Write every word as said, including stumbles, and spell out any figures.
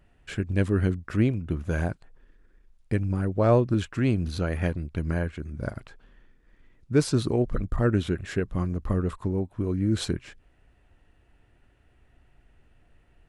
Should never have dreamed of that. In my wildest dreams I hadn't imagined that. This is open partisanship on the part of colloquial usage.